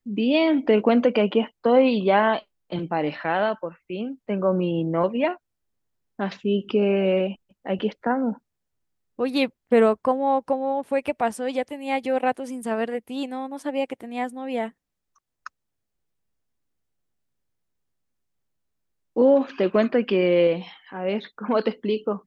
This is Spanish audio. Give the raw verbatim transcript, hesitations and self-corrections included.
Bien, te cuento que aquí estoy ya emparejada por fin, tengo mi novia, así que aquí estamos. Oye, pero ¿cómo, cómo fue que pasó? Ya tenía yo rato sin saber de ti, no, no sabía que tenías novia. Uf, te cuento que, a ver, ¿cómo te explico?